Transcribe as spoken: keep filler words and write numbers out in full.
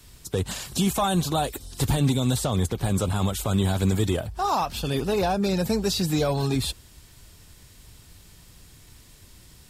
Do you find, like, depending on the song, it depends on how much fun you have in the video? Oh, absolutely. I mean, I think this is the only